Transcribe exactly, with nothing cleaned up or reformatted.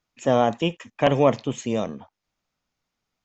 Horregatik kargua hartu zion.